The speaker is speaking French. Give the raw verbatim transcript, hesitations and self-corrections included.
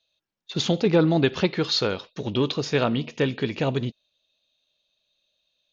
Ce sont également des précurseurs pour d'autres céramiques telles que les carbonites.